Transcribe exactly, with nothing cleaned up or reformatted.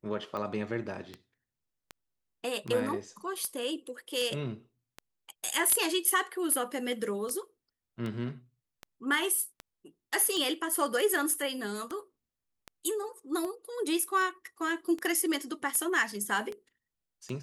Vou te falar bem a verdade. É, eu não Mas. gostei porque, Hum, é, assim, a gente sabe que o Usopp é medroso, uhum. mas, assim, ele passou dois anos treinando e não, não condiz com, a, com, a- com o crescimento do personagem, sabe? Sim,